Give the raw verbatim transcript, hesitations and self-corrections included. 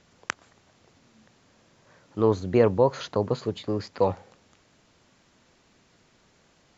ну sberbox чтобы случилось то